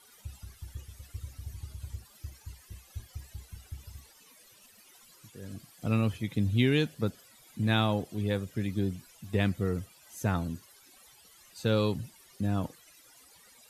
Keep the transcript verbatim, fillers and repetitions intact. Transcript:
I don't know if you can hear it, but now we have a pretty good damper sound. So now